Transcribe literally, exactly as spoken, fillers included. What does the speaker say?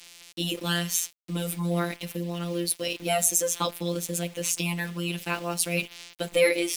eat less, move more if we want to lose weight. Yes, this is helpful. This is like the standard way to fat loss rate, but there is